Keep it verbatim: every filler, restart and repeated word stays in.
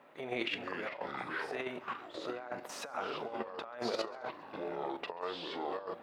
In Haitian Creole, say glad sal one more time. Glad. One more time. Glad.